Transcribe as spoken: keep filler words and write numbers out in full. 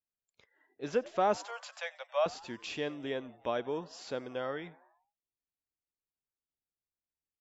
Is it faster to take the bus to Qianlian Bible Seminary?